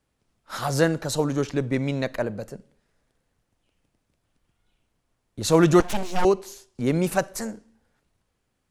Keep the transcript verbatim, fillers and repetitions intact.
ሐዘን ከሰው ልጆች ልብ የሚነቀልበትን የሰው ልጆችን ሕይወት የሚፈትን